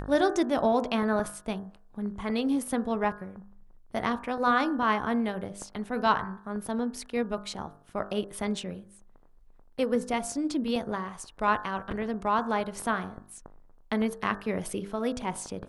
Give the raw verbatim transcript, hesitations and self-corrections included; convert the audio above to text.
Little did the old analyst think, when penning his simple record, that after lying by unnoticed and forgotten on some obscure bookshelf for eight centuries, it was destined to be at last brought out under the broad light of science, and its accuracy fully tested